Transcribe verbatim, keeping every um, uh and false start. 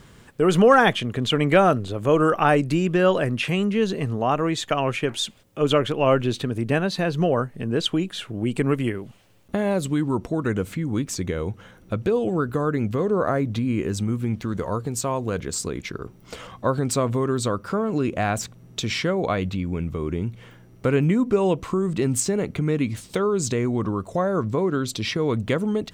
There was more action concerning guns, a voter I D bill, and changes in lottery scholarships. Ozarks at Large's Timothy Dennis has more in this week's Week in Review. As we reported a few weeks ago, a bill regarding voter I D is moving through the Arkansas legislature. Arkansas voters are currently asked to show I D when voting, but a new bill approved in Senate committee Thursday would require voters to show a government